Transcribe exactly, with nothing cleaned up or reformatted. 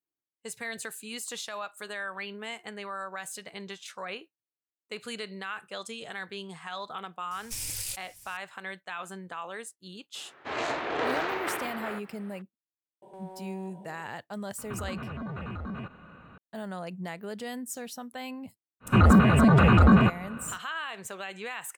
His parents refused to show up for their arraignment, and they were arrested in Detroit. They pleaded not guilty and are being held on a bond at five hundred thousand dollars each. I don't understand how you can, like, do that unless there's, like, I don't know, like negligence or something. As far as, like, judging the parents. Haha, I'm so glad you asked.